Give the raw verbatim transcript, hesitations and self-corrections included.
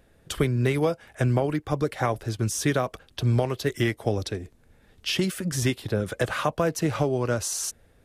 between NIWA and Māori Public Health has been set up to monitor air quality. Chief Executive at Hapaete Hauora